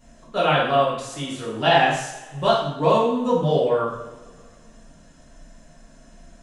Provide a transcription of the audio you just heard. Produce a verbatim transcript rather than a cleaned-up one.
Not that I loved Caesar less, but Rome the more.